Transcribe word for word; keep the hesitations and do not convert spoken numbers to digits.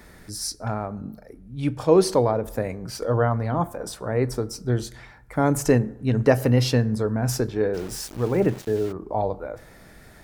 Um, you post a lot of things around the office, right? So it's, there's constant, you know, definitions or messages related to all of this.